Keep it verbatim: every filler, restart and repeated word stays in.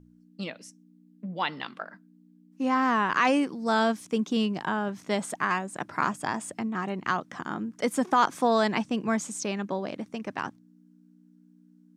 you know, one number. Yeah, I love thinking of this as a process and not an outcome. It's a thoughtful and I think more sustainable way to think about